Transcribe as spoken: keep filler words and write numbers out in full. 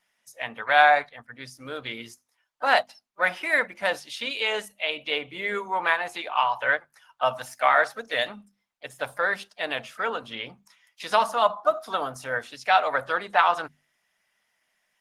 and direct and produce movies. But we're here because she is a debut romantic author of The Scars Within. It's the first in a trilogy. She's also a bookfluencer. She's got over thirty thousand